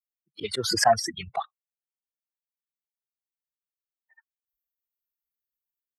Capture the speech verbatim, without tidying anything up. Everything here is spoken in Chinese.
也就是三十英镑。